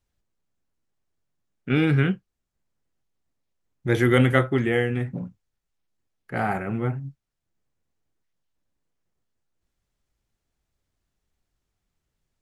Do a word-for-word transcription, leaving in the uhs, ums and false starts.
Uhum. Vai jogando com a colher, né? Caramba.